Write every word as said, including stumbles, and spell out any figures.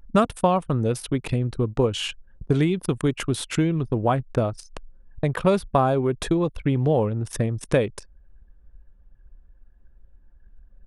Not far from this we came to a bush, the leaves of which were strewn with a white dust, and close by were two or three more in the same state.